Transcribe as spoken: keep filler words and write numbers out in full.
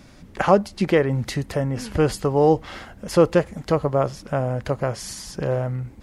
how did you get into tennis, first of all? So te- talk about uh, talk us um,